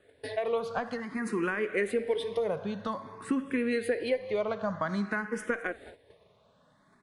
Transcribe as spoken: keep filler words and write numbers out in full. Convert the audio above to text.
A que dejen su like, es cien por ciento gratuito, suscribirse y activar la campanita. Esta